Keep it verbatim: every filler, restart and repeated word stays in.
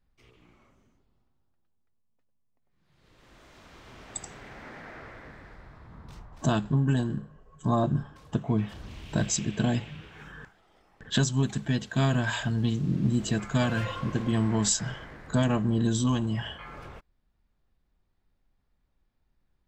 Так, ну блин, ладно, такой, так себе трай. Сейчас будет опять кара, отбейте от кары, добьем босса. Кара в милизоне.